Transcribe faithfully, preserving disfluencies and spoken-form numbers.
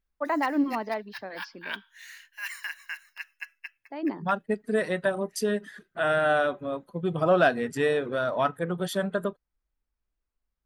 ওটা দারুণ মজার বিষয় ছিল, তাই না? আমার ক্ষেত্রে এটা হচ্ছে আহ খুবই ভালো লাগে যে অর্ক এডুকেশনটা তো